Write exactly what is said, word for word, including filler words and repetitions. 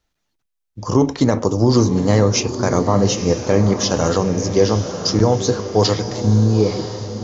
Grupki na podwórzu zmieniają się w karawany śmiertelnie przerażonych zwierząt, czujących pożar tchnienia.